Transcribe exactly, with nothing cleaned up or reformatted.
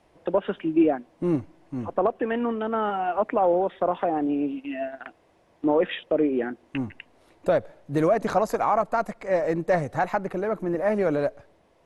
كنت باصص لدي يعني. امم فطلبت منه ان انا اطلع، وهو الصراحه يعني ما وقفش طريقي يعني. امم طيب دلوقتي خلاص الاعاره بتاعتك انتهت، هل حد كلمك من الاهلي ولا لا؟